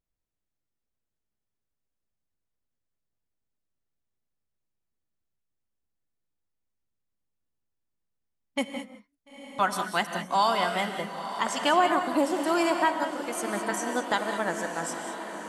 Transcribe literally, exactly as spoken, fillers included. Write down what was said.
Por supuesto, obviamente. Así que bueno, con eso te voy dejando porque se me está haciendo tarde para hacer las